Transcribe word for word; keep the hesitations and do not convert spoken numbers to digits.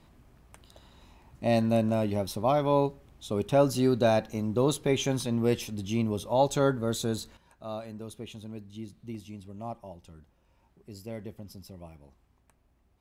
And then uh, you have survival. So it tells you that in those patients in which the gene was altered versus uh, in those patients in which these genes were not altered, is there a difference in survival?